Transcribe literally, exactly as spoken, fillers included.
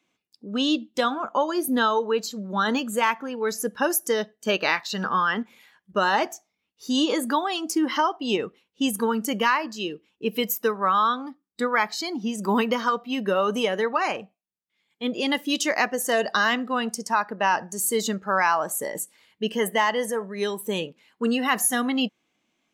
We don't always know which one exactly we're supposed to take action on, but He is going to help you. He's going to guide you. If it's the wrong direction, He's going to help you go the other way. And in a future episode, I'm going to talk about decision paralysis because that is a real thing. When you have so many